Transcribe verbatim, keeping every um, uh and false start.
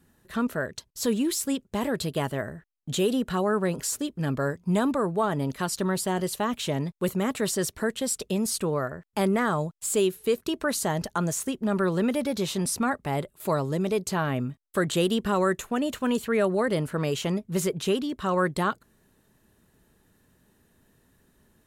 comfort, so you sleep better together. J D Power ranks Sleep Number number one in customer satisfaction with mattresses purchased in-store. And now, save fifty percent on the Sleep Number Limited Edition Smart Bed for a limited time. For J D Power twenty twenty-three award information, visit j d power dot com.